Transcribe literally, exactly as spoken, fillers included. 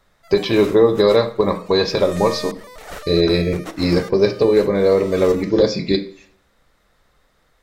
De hecho, yo creo que ahora, bueno, voy a hacer almuerzo eh, y después de esto voy a poner a verme la película, así que